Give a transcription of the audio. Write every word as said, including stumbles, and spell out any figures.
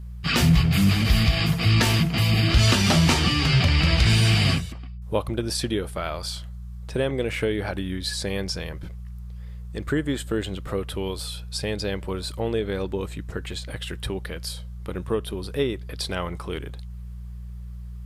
Welcome to the Studio Files. Today I'm going to show you how to use SansAmp. In previous versions of Pro Tools, SansAmp was only available if you purchased extra toolkits, but in Pro Tools eight it's now included.